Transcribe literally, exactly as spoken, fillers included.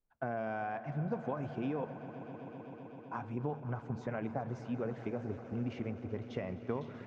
Ehm, è venuto fuori che io avevo una funzionalità residua del fegato del quindici venti per cento